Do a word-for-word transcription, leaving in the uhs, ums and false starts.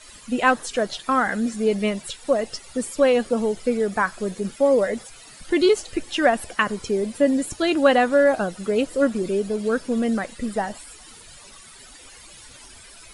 The outstretched arms, the advanced foot, the sway of the whole figure backwards and forwards, produced picturesque attitudes and displayed whatever of grace or beauty the workwoman might possess.